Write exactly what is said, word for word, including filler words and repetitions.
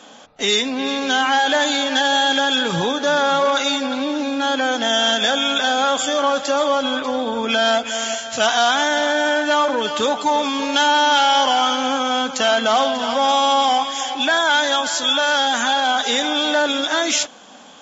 إن علينا للهدى وإن لنا للآخرة والأولى فأنذرتكم نارا تلظى لا يصلاها إلا الأشقى